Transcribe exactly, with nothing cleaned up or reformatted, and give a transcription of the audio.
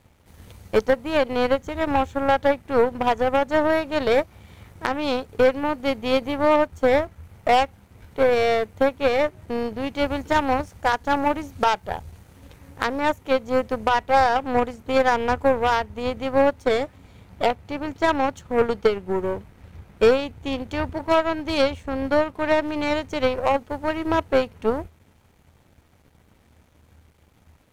এটা দিয়ে নেড়েচেড়ে মশলাটা একটু ভাজা ভাজা হয়ে গেলে আমি এর মধ্যে দিয়ে দিব হচ্ছে এক থেকে দুই টেবিল চামচ কাঁচা মরিচ বাটা। আমি আজকে যেহেতু বাটা মরিচ দিয়ে রান্না করব, আর দিয়ে দিব হচ্ছে এক টেবিল চামচ হলুদের গুঁড়ো। এই তিনটে উপকরণ দিয়ে সুন্দর করে আমি নেড়েচেড়ে অল্প পরিমাপে একটু